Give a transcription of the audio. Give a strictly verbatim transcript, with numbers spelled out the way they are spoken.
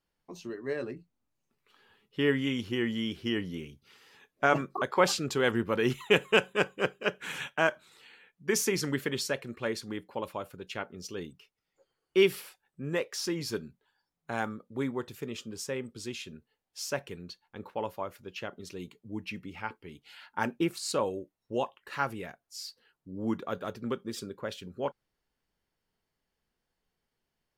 answer it, really. Hear ye, hear ye, hear ye. Um, a question to everybody. uh, this season we finished second place and we've qualified for the Champions League. If next season um, we were to finish in the same position, second, and qualify for the Champions League, would you be happy? And if so, what caveats would, I, I didn't put this in the question, what